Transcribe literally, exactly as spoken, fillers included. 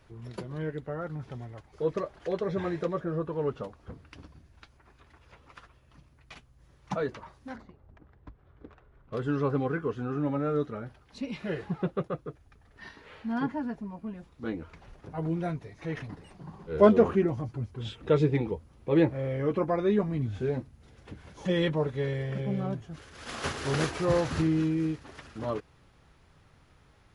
Mientras no haya que pagar, no está mal. Otra, otra semanita más que nos ha tocado los chavos. Ahí está. Merci. A ver si nos hacemos ricos, si no es de una manera de otra, ¿eh? Sí. Naranjas de zumo, Julio. Venga. Abundante, que hay gente. Eh, ¿Cuántos bueno. kilos han puesto? Casi cinco. ¿Va bien? Eh, otro par de ellos mínimo. Sí. Sí, porque... Ponga ocho. Con ocho y... Vale.